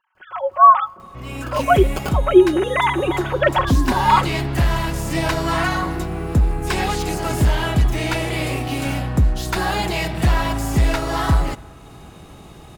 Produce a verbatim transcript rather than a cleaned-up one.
เขาก็เขาก็เขาก็อย่างนี้แหละไม่งั้นเขาจะจับหรอ